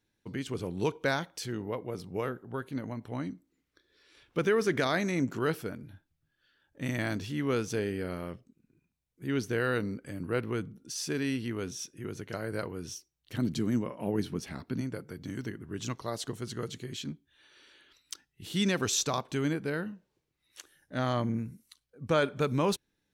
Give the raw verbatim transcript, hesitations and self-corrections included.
Beach was a look back to what was wor- working at one point. But there was a guy named Griffin, and he was a uh, he was there in, in Redwood City. He was he was a guy that was kind of doing what always was happening that they knew, the, the original classical physical education. He never stopped doing it there, um, but but most